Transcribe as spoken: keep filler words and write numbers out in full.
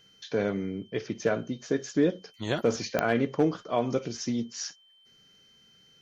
ähm, effizient eingesetzt wird. Ja. Das ist der eine Punkt. Andererseits